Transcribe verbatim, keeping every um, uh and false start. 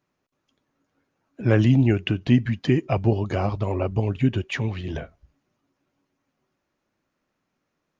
La ligne de débutait à Beauregard dans la banlieue de Thionville.